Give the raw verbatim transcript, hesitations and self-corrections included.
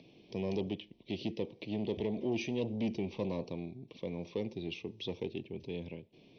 то надо быть каким-то прям очень отбитым фанатом Final Fantasy, чтобы захотеть в это играть.